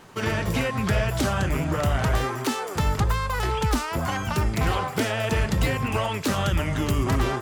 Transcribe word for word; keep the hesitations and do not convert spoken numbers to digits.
Getting bad timing right, not bad at getting wrong timing good.